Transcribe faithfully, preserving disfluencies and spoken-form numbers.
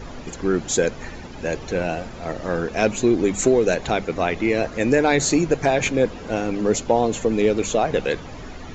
with groups that that uh, are, are absolutely for that type of idea, and then I see the passionate um, response from the other side of it.